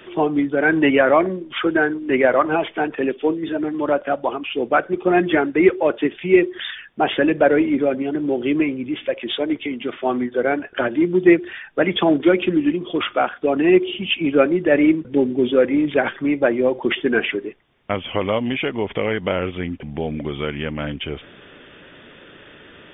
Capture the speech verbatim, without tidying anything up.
فامیل دارن نگران شدن، نگران هستن، تلفن میزنن، مرتب با هم صحبت میکنن. جنبه عاطفی مسئله برای ایرانیان مقیم انگلیس و کسانی که اینجا فامیل دارن قوی بوده، ولی تا اونجایی که میدونیم خوشبختانه هیچ ایرانی در این بمبگذاری زخمی و یا کشته نشده. از حالا میشه گفت آقای برزین بمبگذاری منچستر